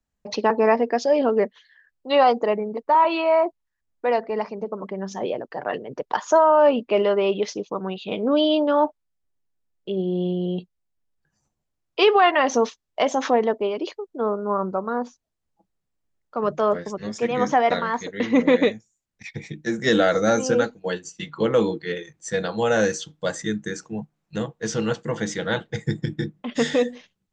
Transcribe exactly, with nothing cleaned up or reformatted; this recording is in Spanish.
La chica que le hace caso dijo que no iba a entrar en detalles, pero que la gente como que no sabía lo que realmente pasó y que lo de ellos sí fue muy genuino. Y, y bueno, eso, eso fue lo que ella dijo, no, no ando más, como todos, Pues como no que sé queríamos qué saber tan más. genuino es. Es que la verdad suena Sí, como el psicólogo que se enamora de su paciente. Es como, no, eso no es profesional.